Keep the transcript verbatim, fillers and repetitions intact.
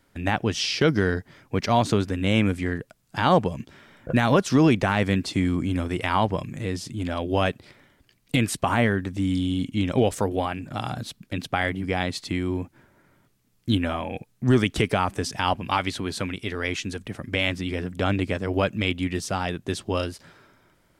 and that was Sugar, which also is the name of your album. Now let's really dive into, you know, the album is, you know, what inspired the, you know, well, for one, uh, inspired you guys to, you know, really kick off this album, obviously with so many iterations of different bands that you guys have done together. What made you decide that this was